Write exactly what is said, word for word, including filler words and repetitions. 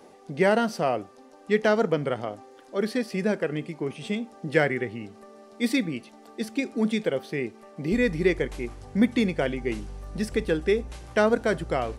ग्यारह साल ये टावर बंद रहा और इसे सीधा करने की कोशिशें जारी रही। इसी बीच इसकी ऊंची तरफ से धीरे धीरे करके मिट्टी निकाली गई, जिसके चलते टावर का झुकाव